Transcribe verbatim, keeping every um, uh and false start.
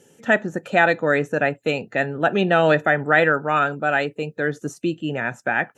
types of categories that I think, and let me know if I'm right or wrong, but I think there's the speaking aspect.